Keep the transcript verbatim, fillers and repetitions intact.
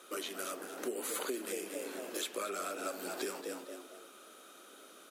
imaginable pour freiner, n'est-ce pas, la, la montée en terre.